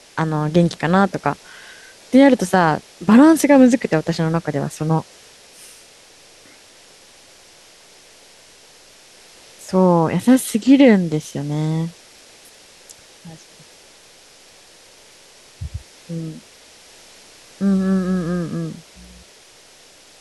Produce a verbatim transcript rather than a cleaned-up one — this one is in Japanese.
あの、元気かなとか。ってやるとさ、バランスがむずくて、私の中ではその、そう、優しすぎるんですよね。うん。うんうんうんうんうん。